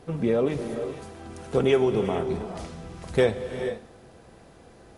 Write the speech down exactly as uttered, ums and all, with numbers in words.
Bijeli? To nije vudu magija. Okay.